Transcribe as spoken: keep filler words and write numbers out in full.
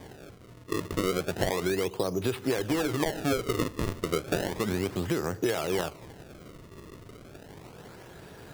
at the Palomino Club. It just, yeah, doing as much as the musicians do, right? Yeah, yeah.